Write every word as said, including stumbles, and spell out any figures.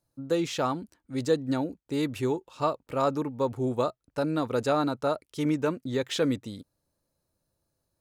ತದ್ದೈಷಾಂ ವಿಜಜ್ಞೌ ತೇಭ್ಯೋ ಹ ಪ್ರಾದುರ್ಬಭೂವ ತನ್ನ ವ್ರಜಾನತ ಕಿಮಿದಂ ಯಕ್ಷಮಿತಿ।